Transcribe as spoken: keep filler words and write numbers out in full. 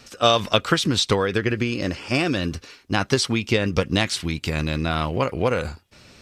of A Christmas Story. They're going to be in Hammond, not this weekend, but next weekend. And uh, what what a